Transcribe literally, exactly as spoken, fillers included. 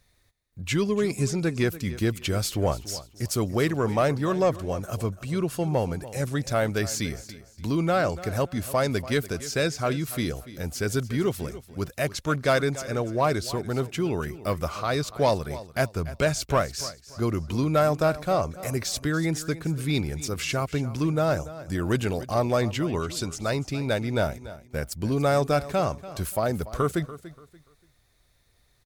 Jewelry isn't a gift you give just once. It's a way to remind your loved one of a beautiful moment every time they see it. Blue Nile can help you find the gift that says how you feel and says it beautifully, with expert guidance and a wide assortment of jewelry of the highest quality at the best price. Go to Blue Nile dot com and experience the convenience of shopping Blue Nile, the original online jeweler since nineteen ninety-nine. That's Blue Nile dot com to find the perfect